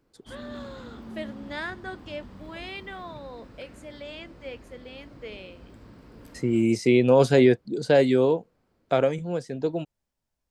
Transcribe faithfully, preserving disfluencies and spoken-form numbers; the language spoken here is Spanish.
¡Ah! Fernando, qué bueno. Excelente, excelente. Sí, sí, no, o sea, yo, o sea, yo ahora mismo me siento como